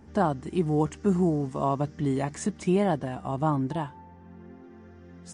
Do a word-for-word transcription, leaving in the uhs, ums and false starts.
i vårt behov av att bli accepterade av andra.